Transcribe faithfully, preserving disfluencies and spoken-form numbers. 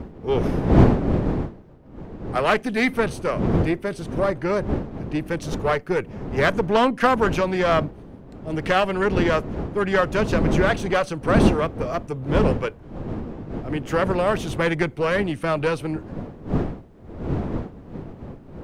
Oof. I like the defense, though. The defense is quite good. The defense is quite good. You had the blown coverage on the um, on the Calvin Ridley uh, thirty-yard touchdown, but you actually got some pressure up the up the middle. But I mean, Trevor Lawrence just made a good play, and you found Desmond